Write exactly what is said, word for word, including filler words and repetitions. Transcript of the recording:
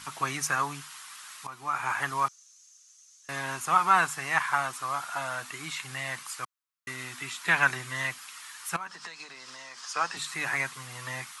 كويسة أوي وأجواءها حلوة. آه، سواء بقى سياحة، سواء آه، تعيش هناك، سواء تشتغل هناك، سواء تتاجر هناك، سواء تشتري حاجات من هناك.